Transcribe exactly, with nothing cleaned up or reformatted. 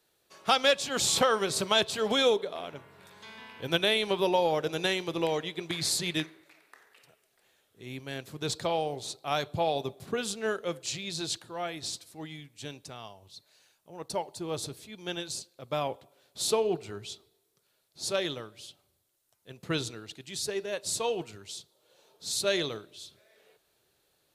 I'm at your service. I'm at your will, God. In the name of the Lord, in the name of the Lord, you can be seated. Amen. For this cause, I, Paul, the prisoner of Jesus Christ for you Gentiles. I want to talk to us a few minutes about soldiers, sailors, and prisoners. Could you say that? Soldiers, sailors,